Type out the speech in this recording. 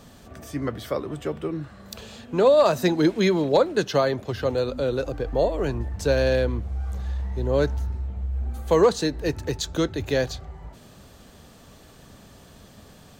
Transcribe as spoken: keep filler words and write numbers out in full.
Did you maybe felt it was job done? No, I think we, we were wanting to try and push on a, a little bit more, and um, you know, it, for us, it, it it's good to get